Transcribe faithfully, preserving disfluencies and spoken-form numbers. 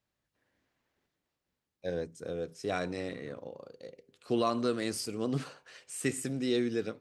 Evet, evet. Yani e, o, e, kullandığım enstrümanım sesim diyebilirim.